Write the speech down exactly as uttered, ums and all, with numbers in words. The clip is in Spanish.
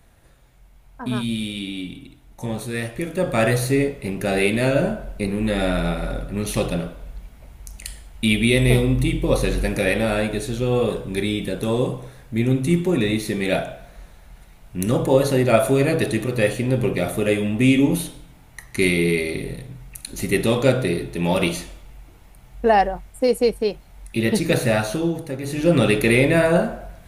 Ajá. Y cuando se despierta aparece encadenada en, una, en un sótano. Y viene Sí. un tipo, o sea, ya está encadenada y qué sé yo, grita todo. Viene un tipo y le dice, mira, no podés salir afuera, te estoy protegiendo porque afuera hay un virus que si te toca te, te morís. Claro. Sí, sí, sí. Y la chica se asusta, qué sé yo, no le cree nada